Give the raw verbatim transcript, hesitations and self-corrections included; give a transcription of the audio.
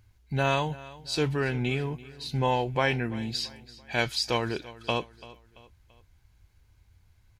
Now, several new, small wineries have started up.